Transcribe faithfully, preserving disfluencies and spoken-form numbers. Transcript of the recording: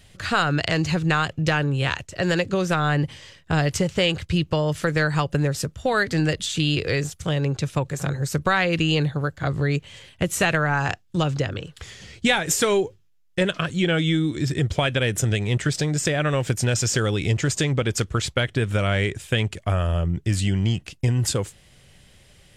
come and have not done yet. And then it goes on uh, to thank people for their help and their support, and that she is planning to focus on her sobriety and her recovery, et cetera. Love, Demi. Yeah. So, and uh, you know, you implied that I had something interesting to say. I don't know if it's necessarily interesting, but it's a perspective that I think um, is unique in so